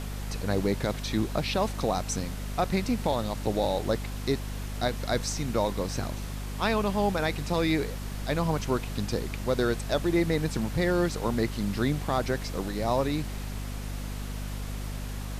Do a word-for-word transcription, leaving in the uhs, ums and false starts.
and I wake up to a shelf collapsing, a painting falling off the wall. Like, it, I've, I've seen it all go south. I own a home, and I can tell you, I know how much work it can take. Whether it's everyday maintenance and repairs or making dream projects a reality,